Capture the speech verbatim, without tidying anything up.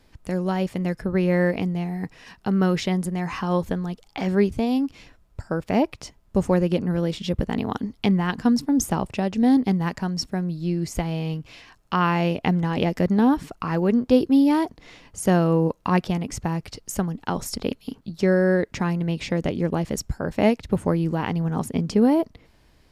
their life and their career and their emotions and their health and like everything perfect before they get in a relationship with anyone. And that comes from self-judgment, and that comes from you saying, I am not yet good enough. I wouldn't date me yet, so I can't expect someone else to date me. You're trying to make sure that your life is perfect before you let anyone else into it.